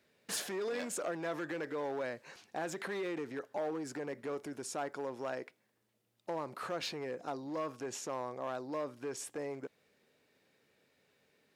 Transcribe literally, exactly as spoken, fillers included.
feelings yeah. are never going to go away. As a creative, you're always going to go through the cycle of like, oh, I'm crushing it. I love this song, or I love this thing.